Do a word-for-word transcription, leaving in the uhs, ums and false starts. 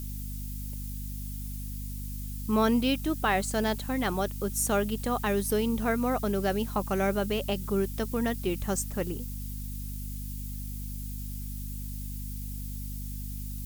মন্দিৰটো পাৰ্শ্বনাথৰ নামত উৎসৰ্গিত আৰু জৈন ধৰ্মৰ অনুগামীসকলৰ বাবে এক গুৰুত্বপূৰ্ণ তীৰ্থস্থলী।